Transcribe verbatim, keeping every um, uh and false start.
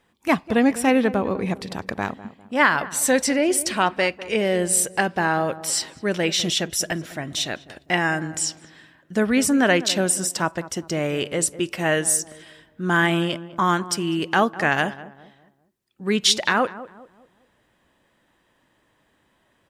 Yeah, but I'm excited about what we have to talk about. Yeah. So today's topic is about relationships and friendship. And the reason that I chose this topic today is because my auntie Elka reached out.